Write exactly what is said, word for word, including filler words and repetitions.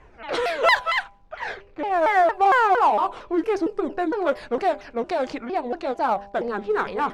แกบ้าเหรออุ้ยแกฉันตื่นเต้นจังเลยแล้วแกแล้วแกคิดหรือยังว่าแกจะแต่งงานที่ไหนอะ